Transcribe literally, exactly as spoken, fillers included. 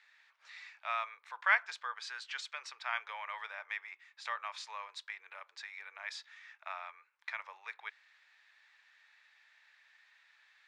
Um, for practice purposes, just spend some time going over that, maybe starting off slow and speeding it up until you get a nice um, kind of a liquid